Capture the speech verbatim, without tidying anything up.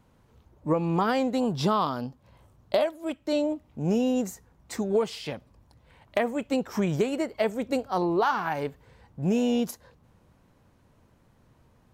reminding John, everything needs to worship. Everything created, everything alive needs